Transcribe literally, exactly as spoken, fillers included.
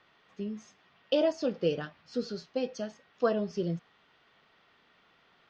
Hastings era soltera, sus sospechas fueron silenciadas.